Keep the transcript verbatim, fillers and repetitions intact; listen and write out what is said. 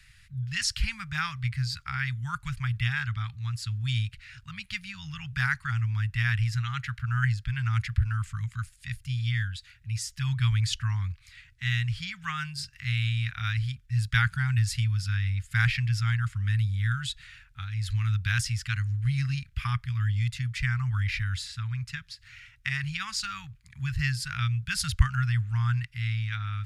This came about because I work with my dad about once a week. Let me give you a little background on my dad. He's an entrepreneur. He's been an entrepreneur for over fifty years, and he's still going strong. And he runs a, uh, he his background is he was a fashion designer for many years. Uh, he's one of the best. He's got a really popular YouTube channel where he shares sewing tips. And he also, with his um, business partner, they run a uh,